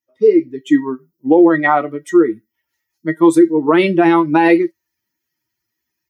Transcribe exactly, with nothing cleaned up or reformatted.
pig that you were lowering out of a tree, because it will rain down maggots.